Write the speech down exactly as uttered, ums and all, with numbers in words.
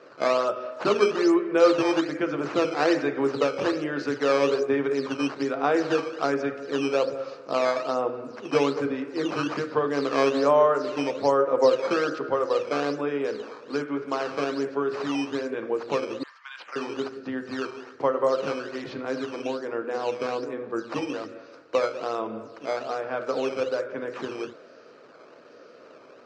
Uh, some of you know David because of his son Isaac. It was about ten years ago that David introduced me to Isaac. Isaac ended up uh, um, going to the internship program at R V R and became a part of our church, a part of our family, and lived with my family for a season and was part of the youth ministry. Was just a dear, dear part of our congregation. Isaac and Morgan are now down in Virginia, but um, I, I have always had that connection with